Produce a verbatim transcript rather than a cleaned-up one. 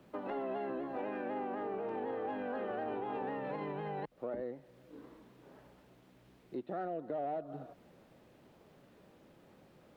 Pray. Eternal God,